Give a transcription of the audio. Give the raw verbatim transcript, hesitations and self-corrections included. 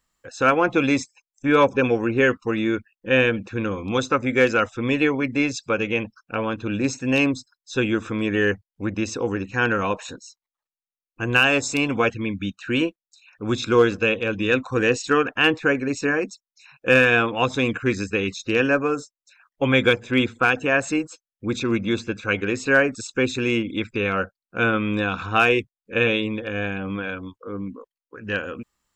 So I want to list few of them over here for you um, to know. Most of you guys are familiar with this, but again, I want to list the names so you're familiar with these over-the-counter options. And niacin, vitamin B three, which lowers the L D L cholesterol and triglycerides, um, also increases the H D L levels. omega three fatty acids, which reduce the triglycerides, especially if they are um, high uh, in um, um, the